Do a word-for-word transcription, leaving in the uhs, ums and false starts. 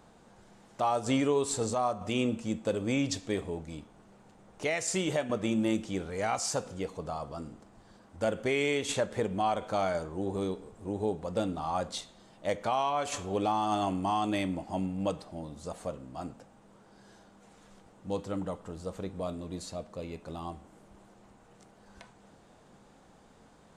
ताज़ीरो सज़ा दीन की तरवीज पे होगी, कैसी है मदीने की रियासत ये खुदाबंद। दरपेश है फिर मारका रूह रूह बदन आज, ए काश गुलामान मोहम्मद हों ज़फ़रमंद। मोहतरम डॉक्टर ज़फ़र इकबाल नूरी साहब का ये कलाम